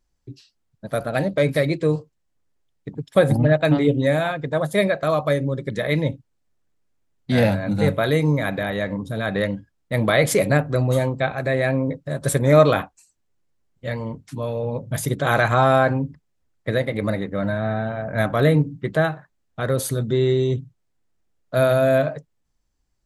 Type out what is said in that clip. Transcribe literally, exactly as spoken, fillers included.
Nah, tantangannya kayak kayak gitu. Itu pasti Oh, kebanyakan diemnya. Kita pasti kan nggak tahu apa yang mau dikerjain nih. Nah, iya nanti betul. paling ada yang misalnya ada yang yang baik sih enak, temu yang ka- ada yang eh, tersenior lah, yang mau ngasih kita arahan, kita kayak gimana gitu. Nah, nah paling kita harus lebih eh,